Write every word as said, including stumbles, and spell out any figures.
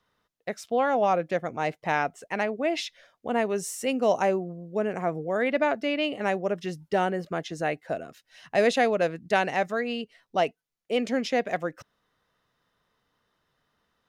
explore a lot of different life paths. And I wish when I was single, I wouldn't have worried about dating and I would have just done as much as I could have. I wish I would have done every like internship, every